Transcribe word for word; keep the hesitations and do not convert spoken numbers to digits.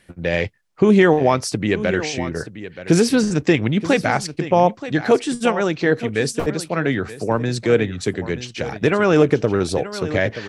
day. Who here wants to be a Who better shooter? Because this was the thing. When you play basketball, you play your basketball, coach don't really care if you missed. They just want to know your form is good and you took a good shot. They don't really look at the results, okay?